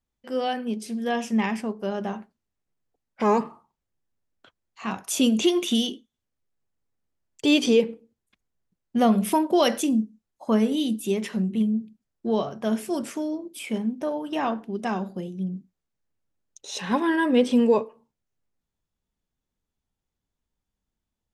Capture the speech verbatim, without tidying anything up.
歌，你知不知道是哪首歌的？好，好，请听题：第一题，冷风过境，回忆结成冰，我的付出全都要不到回音。啥玩意儿没听过？